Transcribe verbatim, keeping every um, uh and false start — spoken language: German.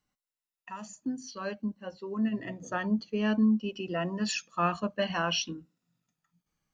Erstens sollten Personen entsandt werden, die die Landessprache beherrschen.